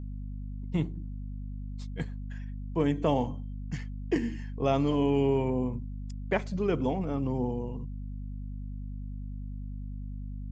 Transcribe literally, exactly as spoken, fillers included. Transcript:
Pô, então, lá no. Perto do Leblon, né? No.